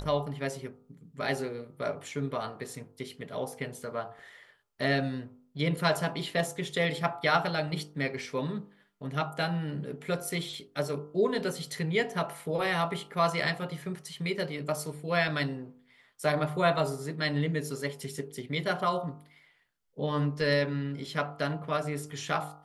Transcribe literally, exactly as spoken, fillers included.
Tauchen. Ich weiß nicht, ob also bei Schwimmbahn ein bisschen dich mit auskennst, aber ähm, jedenfalls habe ich festgestellt, ich habe jahrelang nicht mehr geschwommen und habe dann plötzlich, also ohne dass ich trainiert habe, vorher habe ich quasi einfach die fünfzig Meter, die, was so vorher mein, sagen wir mal, vorher war so mein Limit so sechzig, siebzig Meter Tauchen. Und ähm, ich habe dann quasi es geschafft,